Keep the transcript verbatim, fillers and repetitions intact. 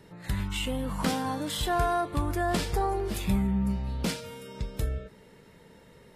雪花落舍不得冬天。